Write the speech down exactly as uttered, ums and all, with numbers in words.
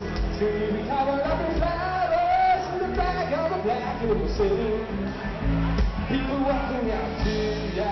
See me covered up in flowers in the back of a black limousine. People walking out to ya.